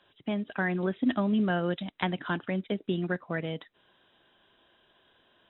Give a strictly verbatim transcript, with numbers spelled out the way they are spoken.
Participants are in listen-only mode, and the conference is being recorded.